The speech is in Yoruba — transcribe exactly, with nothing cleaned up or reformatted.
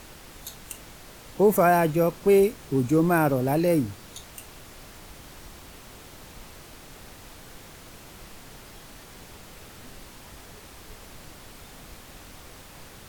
ó farajọ pé òjò máa rọ̀ lálẹ́ yìí.